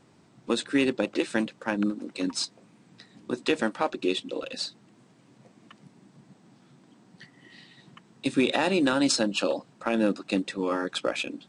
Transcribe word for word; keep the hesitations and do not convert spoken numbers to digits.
was created by different prime movements with different propagation delays. If we add a non-essential prime implicant to our expression,